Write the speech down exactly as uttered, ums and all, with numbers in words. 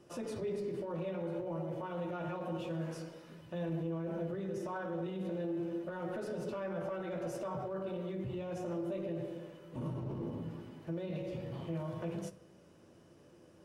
Six weeks before Hannah was born, we finally got health insurance. And, you know, I, I breathed a sigh of relief, and then around Christmas time, I finally got to stop working at U P S, and I'm thinking, I made it, you know, I can